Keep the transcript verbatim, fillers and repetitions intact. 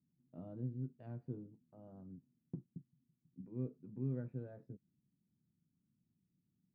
Uh, this is acts as um, blue. The blue Russia acts as